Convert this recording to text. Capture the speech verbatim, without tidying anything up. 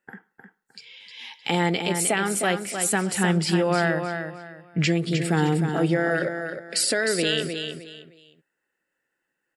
And, and it sounds, it sounds like, like sometimes, sometimes you're, you're drinking, drinking from, from or you're, or you're serving, serving